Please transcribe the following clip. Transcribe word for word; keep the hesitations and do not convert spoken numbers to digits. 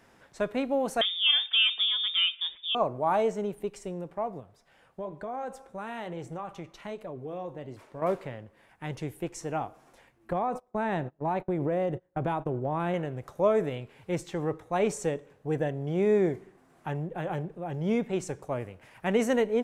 So people will say, God, why isn't he fixing the problems? Well, God's plan is not to take a world that is broken and to fix it up. God's plan, like we read about the wine and the clothing, is to replace it with a new, a, a, a new piece of clothing. And isn't it interesting?